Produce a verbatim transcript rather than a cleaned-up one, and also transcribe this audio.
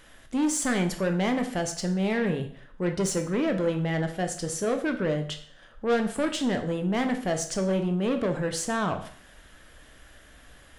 These signs were manifest to Mary, were disagreeably manifest to Silverbridge, were unfortunately manifest to Lady Mabel herself.